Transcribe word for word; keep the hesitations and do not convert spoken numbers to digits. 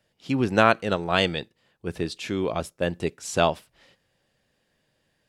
He was not in alignment with his true, authentic self.